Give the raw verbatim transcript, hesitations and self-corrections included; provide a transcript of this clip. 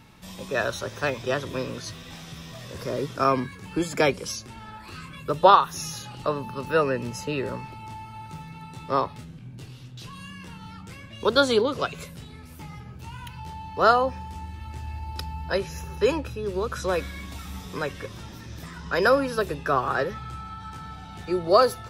I guess. Like, kind of, he has wings. Okay, um, who's Gigas? The boss of the villains here. Oh. What does he look like? Well, I think he looks like, like, I know he's like a god. He was